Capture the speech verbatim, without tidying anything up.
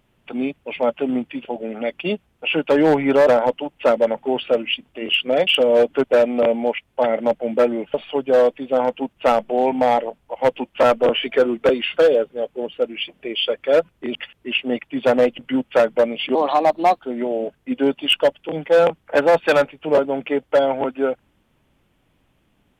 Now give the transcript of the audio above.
most már több mint itt fogunk neki. Sőt, a jó hír a utcában a korszerűsítésnek, és a többen most pár napon belül az, hogy a tizenhat utcából már a hat utcában sikerült be is fejezni a korszerűsítéseket, és, és még tizenegy utcákban is jól haladnak, jó időt is kaptunk el. Ez azt jelenti tulajdonképpen, hogy